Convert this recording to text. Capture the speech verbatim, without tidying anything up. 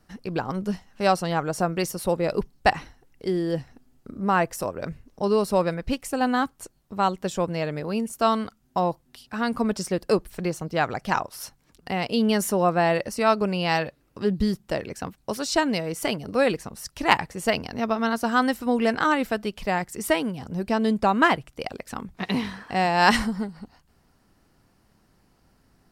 ibland. För jag har sån jävla sömnbrist, så sover jag uppe i Marks sovrum. Och då sov jag med Pixel en natt. Walter sov nere med Winston. Och han kommer till slut upp för det är sånt jävla kaos. Eh, ingen sover, så jag går ner och vi byter liksom. Och så känner jag i sängen, då är det liksom kräks i sängen. Jag bara, men alltså han är förmodligen arg för att det är kräks i sängen. Hur kan du inte ha märkt det liksom? eh,